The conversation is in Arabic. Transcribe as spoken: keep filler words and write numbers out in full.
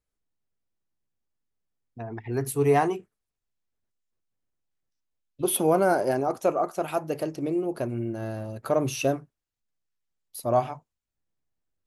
آه، محلات سوري يعني. بص، هو انا يعني اكتر اكتر حد اكلت منه كان آه، كرم الشام، بصراحه.